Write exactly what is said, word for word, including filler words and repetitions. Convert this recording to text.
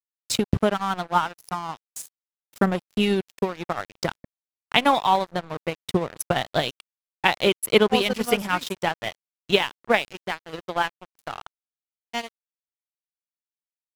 to put on a lot of songs from a huge tour you've already done. I know all of them were big tours, but like uh, it's it'll be also interesting how she does it. Yeah, right, exactly. It was the last one we saw. And